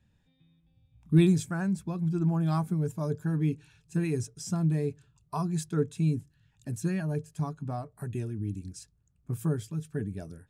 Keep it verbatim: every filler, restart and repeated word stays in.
Greetings, friends. Welcome to the Morning Offering with Father Kirby. Today is Sunday, August thirteenth, and today I'd like to talk about our daily readings. But first, let's pray together.